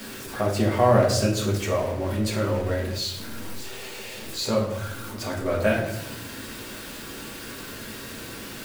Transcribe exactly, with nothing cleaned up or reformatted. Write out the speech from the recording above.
Pratyahara, sense withdrawal, more internal awareness. So, we'll talk about that.